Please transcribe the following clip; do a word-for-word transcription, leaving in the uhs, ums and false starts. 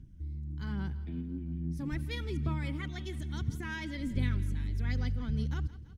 Uh, so my family's bar, it had like its upsides and its downsides, right? Like on the up